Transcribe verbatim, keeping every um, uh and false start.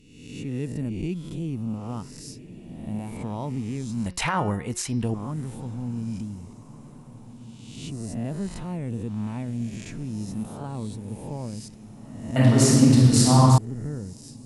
It's in a big cave in the rocks. And after all the years in the tower, it seemed a wonderful home indeed. She was never tired of admiring the trees and flowers of the forest, and listening to the songs of the birds.